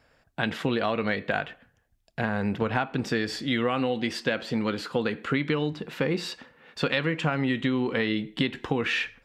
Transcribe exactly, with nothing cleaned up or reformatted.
and fully automate that. And what happens is you run all these steps in what is called a pre-build phase. So every time you do a git push